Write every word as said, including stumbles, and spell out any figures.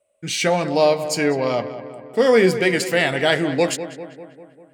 Just showing love to uh, clearly his biggest fan, a guy who looks